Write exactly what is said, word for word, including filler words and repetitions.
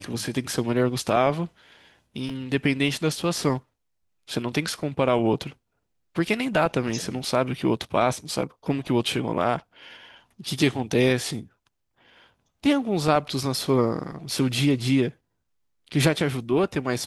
que você tem que ser o melhor Gustavo, independente da situação. Você não tem que se comparar ao outro. Porque nem dá também, você não Sim. sabe o que o outro passa, não sabe como que o outro chegou lá, o que que acontece. Tem alguns hábitos na sua, no seu dia a dia que já te ajudou a ter mais